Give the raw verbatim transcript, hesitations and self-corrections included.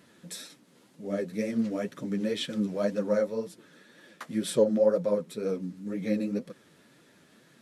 Wide game, wide combinations, wide arrivals. You saw more about um, regaining the